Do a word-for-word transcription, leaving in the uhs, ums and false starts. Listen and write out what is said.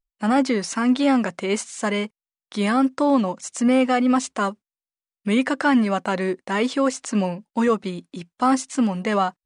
ななじゅうさんぎあんが提出され、議案等の説明がありました。むいかかんにわたる代表質問及び一般質問では、